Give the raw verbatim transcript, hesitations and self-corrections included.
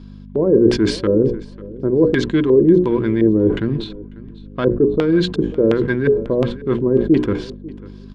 Why this is so, and what is good or evil in the emotions, I propose to show in this part of my treatise.